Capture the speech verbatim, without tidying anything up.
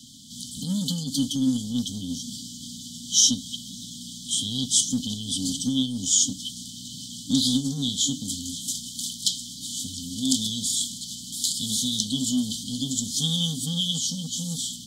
I don't think anyone went to a suit. So that's freaking easy. It's going to a suit. This is a real Superman. So, yeah, that's, it gives you, it gives you five, five instructions.